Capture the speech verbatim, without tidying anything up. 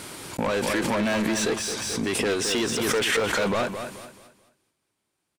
Why three point nine V six? Because he is the first truck I bought.